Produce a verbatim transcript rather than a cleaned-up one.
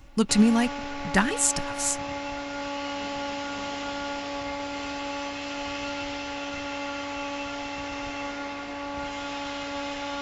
look to me like dye stuffs.